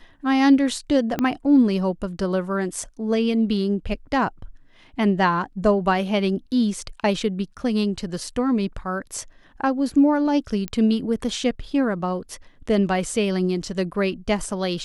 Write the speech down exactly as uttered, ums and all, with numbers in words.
I understood that my only hope of deliverance lay in being picked up, and that, though by heading east I should be clinging to the stormy parts, I was more likely to meet with a ship hereabouts than by sailing into the great desolation